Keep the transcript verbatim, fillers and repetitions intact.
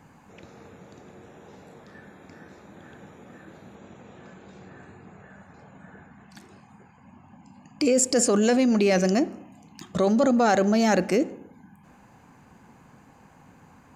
டேஸ்ட்டை சொல்லவே முடியாதுங்க, ரொம்ப ரொம்ப அருமையாக இருக்குது.